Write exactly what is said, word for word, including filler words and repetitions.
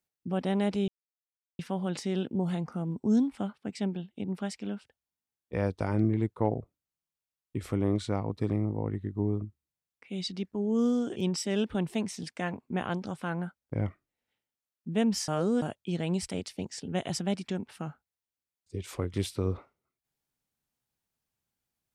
hvordan er det i forhold til, må han komme udenfor, for eksempel i den friske luft? Ja, der er en lille gård i forlængelse af afdelingen, hvor de kan gå ud. Okay, så de boede i en celle på en fængselsgang med andre fanger? Ja. Hvem sad i Ringe Statsfængsel? Hvad, altså, hvad er de dømt for? Det er et frygteligt sted.